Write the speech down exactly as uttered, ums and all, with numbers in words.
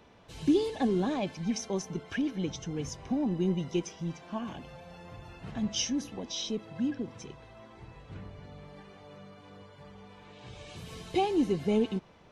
Being alive gives us the privilege to respond when we get hit hard and choose what shape we will take. Pain is a very important